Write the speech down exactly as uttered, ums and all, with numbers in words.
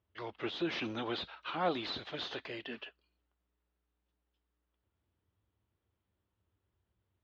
or precision that was highly sophisticated.